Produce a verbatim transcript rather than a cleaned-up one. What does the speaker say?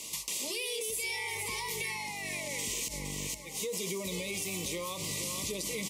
We stand under! The kids are doing an amazing job. Just